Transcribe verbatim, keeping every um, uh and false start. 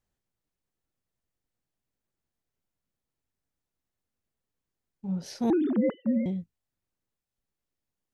あ、そうね。